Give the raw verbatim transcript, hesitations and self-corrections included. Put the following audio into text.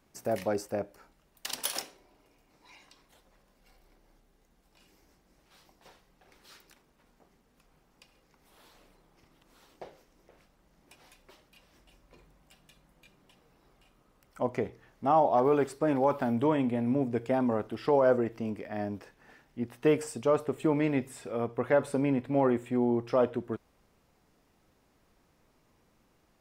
step by step. Okay, now I will explain what I'm doing and move the camera to show everything, and it takes just a few minutes, uh, perhaps a minute more if you try to